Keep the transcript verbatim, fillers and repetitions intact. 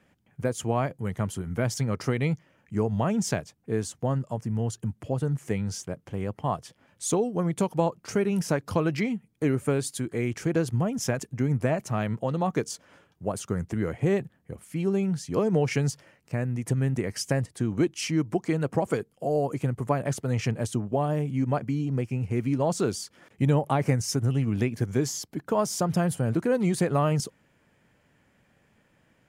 That's why when it comes to investing or trading, your mindset is one of the most important things that play a part. So when we talk about trading psychology, it refers to a trader's mindset during their time on the markets. What's going through your head, your feelings, your emotions can determine the extent to which you book in a profit, or it can provide an explanation as to why you might be making heavy losses. You know, I can certainly relate to this because sometimes when I look at the news headlines